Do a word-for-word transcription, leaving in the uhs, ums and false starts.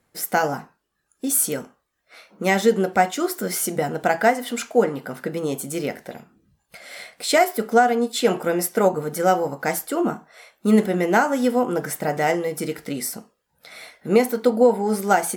Встала и сел, неожиданно почувствовав себя напроказившим школьником в кабинете директора. К счастью, Клара ничем, кроме строгого делового костюма, не напоминала его многострадальную директрису. Вместо тугого узла